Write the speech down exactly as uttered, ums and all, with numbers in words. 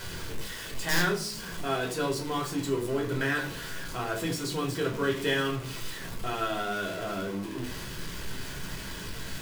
Taz uh, tells Moxley to avoid the mat. Uh, thinks this one's going to break down. Uh, uh,